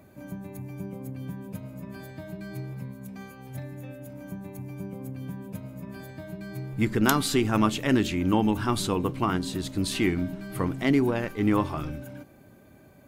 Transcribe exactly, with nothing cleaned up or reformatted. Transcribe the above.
You can now see how much energy normal household appliances consume from anywhere in your home.